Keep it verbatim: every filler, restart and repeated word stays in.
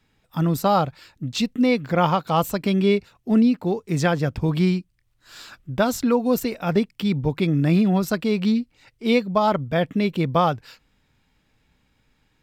अनुसार जितने ग्राहक आ सकेंगे उन्हीं को इजाजत होगी। दस लोगों से अधिक की बुकिंग नहीं हो सकेगी। एक बार बैठने के बाद